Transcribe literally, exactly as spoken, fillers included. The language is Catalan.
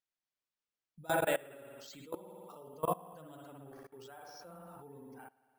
Va rebre de Posidó el do de metamorfosar-se a voluntat.